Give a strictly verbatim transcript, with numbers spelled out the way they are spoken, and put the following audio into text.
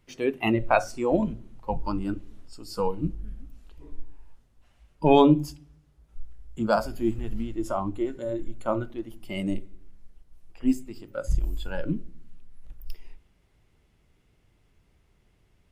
steht, eine Passion komponieren zu sollen. Und ich weiß natürlich nicht, wie ich das angehe, weil ich kann natürlich keine christliche Passion schreiben.